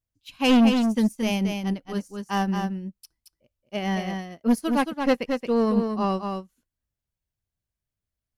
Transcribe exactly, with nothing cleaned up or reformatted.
changed since then, and it was, was um, um uh, it was sort of like a perfect storm of